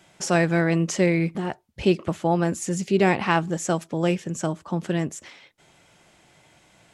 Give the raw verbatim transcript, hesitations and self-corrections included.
over into that peak performance is if you don't have the self-belief and self-confidence